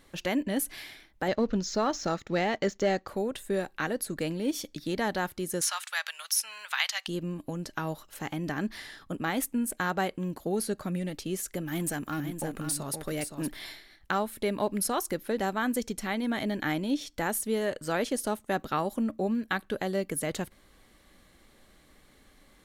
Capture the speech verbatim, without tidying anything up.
Verständnis. Bei Open Source Software ist der Code für alle zugänglich. Jeder darf diese Software benutzen, weitergeben und auch verändern. Und meistens arbeiten große Communities gemeinsam an gemeinsam Open Source Projekten. Auf dem Open Source Gipfel, da waren sich die TeilnehmerInnen einig, dass wir solche Software brauchen, um aktuelle Gesellschaft